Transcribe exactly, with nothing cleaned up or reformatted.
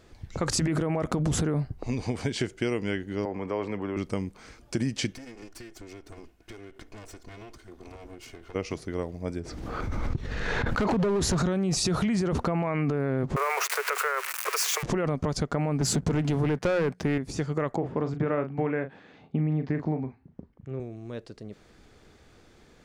Как тебе игра Марка Бусарева? Ну, вообще в первом я говорил, мы должны были уже там три-четыре лететь, уже там первые пятнадцать минут, как бы, ну, вообще хорошо сыграл, молодец. Как удалось сохранить всех лидеров команды? Потому что такая достаточно популярная практика, команды Суперлиги вылетает, и всех игроков разбирают более именитые клубы. Ну, мы это не...